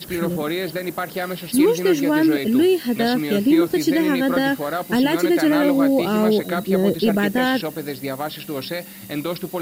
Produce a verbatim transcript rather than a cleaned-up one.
πληροφορίες δεν υπάρχει άμεσος κίνδυνος για τη ζωή του. Να σημειωθεί ότι δεν είναι η πρώτη φορά που σημειώνεται ανάλογο ατύχημα σε κάποια από τις αρκετές ισόπεδες διαβάσεις του ΟΣΕ εντός του